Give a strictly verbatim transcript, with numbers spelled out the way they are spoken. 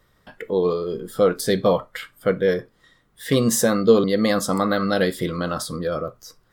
och förutsägbart. För det finns ändå gemensamma nämnare i filmerna som gör att